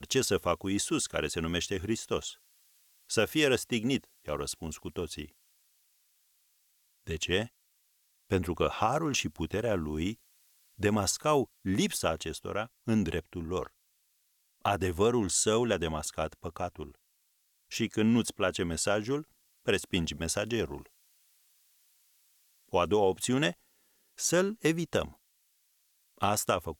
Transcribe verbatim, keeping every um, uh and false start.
Ce să fac cu Iisus, care se numește Hristos? Să fie răstignit, i-au răspuns cu toții. De ce? Pentru că harul și puterea lui demascau lipsa acestora în dreptul lor. Adevărul său le-a demascat păcatul. Și când nu-ți place mesajul, respingi mesagerul. O a doua opțiune, să-l evităm. Asta a făcut